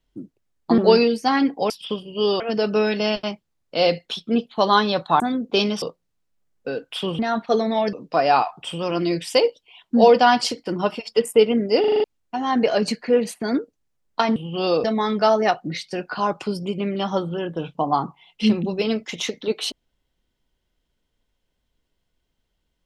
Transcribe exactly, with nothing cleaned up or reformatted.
Ama o Hı. yüzden orası tuzlu. Orada böyle e, piknik falan yaparsın. Deniz e, tuzlu falan orada bayağı tuz oranı yüksek. Hı. Oradan çıktın. Hafif de serindir. Hemen bir acıkırsın. Anne mangal yapmıştır. Karpuz dilimli hazırdır falan. Şimdi bu benim küçüklük